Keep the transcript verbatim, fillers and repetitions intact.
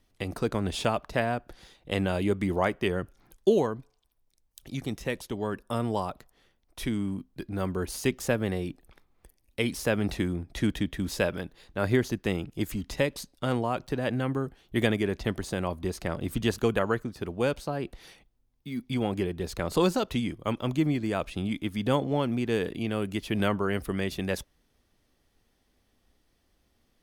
and click on the shop tab, and uh, you'll be right there. Or you can text the word unlock to the number six seven eight, eight seven two, two two two seven. Now, here's the thing. If you text unlock to that number, you're going to get a ten percent off discount. If you just go directly to the website, you, you won't get a discount. So it's up to you. I'm, I'm giving you the option. You, if you don't want me to, you know, get your number information, that's